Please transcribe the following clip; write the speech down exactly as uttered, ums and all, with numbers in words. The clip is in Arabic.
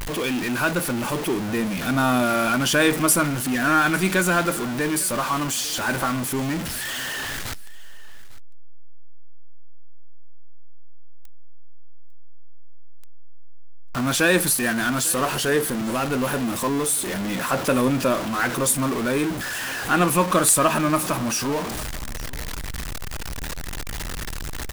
الهدف اللي احطه قدامي. انا انا شايف مثلا في يعني انا انا في كذا هدف قدامي الصراحه، انا مش عارف اعمل فيهم ايه. انا شايف يعني انا الصراحه شايف ان بعد الواحد ما يخلص، يعني حتى لو انت معاك راس مال قليل، انا بفكر الصراحه ان انا افتح مشروع.